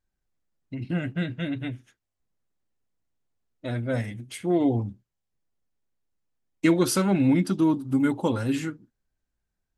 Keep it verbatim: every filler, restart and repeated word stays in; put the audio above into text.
É, velho, tipo, eu gostava muito do, do meu colégio.